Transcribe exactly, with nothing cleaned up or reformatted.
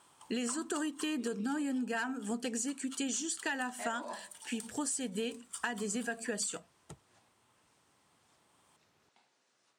Les autorités de Neuengamme vont exécuter jusqu'à la fin, puis procéder à des évacuations.